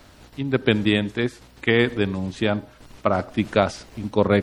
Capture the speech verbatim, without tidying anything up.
independientes que denuncian prácticas incorrectas.